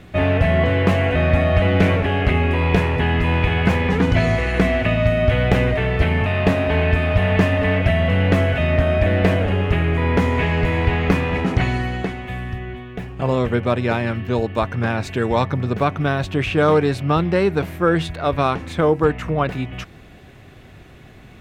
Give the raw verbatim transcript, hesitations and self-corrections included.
Hello everybody, I am Bill Buckmaster. Welcome to the Buckmaster Show. It is Monday, the first of October twenty twenty.